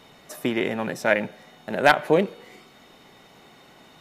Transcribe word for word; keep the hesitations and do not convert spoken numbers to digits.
to feed it in on its own. And at that point,